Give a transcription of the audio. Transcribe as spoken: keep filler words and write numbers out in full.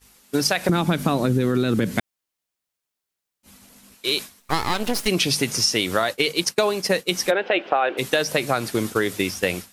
In the second half, I felt like they were a little bit better. It, I, I'm just interested to see, right? It, it's going to it's going to take time. It does take time to improve these things.